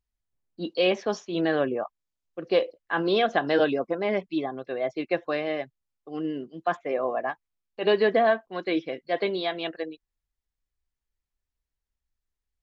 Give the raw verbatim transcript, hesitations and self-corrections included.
Y eso sí me dolió, porque a mí, o sea, me dolió que me despidan, no te voy a decir que fue un, un paseo, ¿verdad? Pero yo ya, como te dije, ya tenía mi emprendimiento.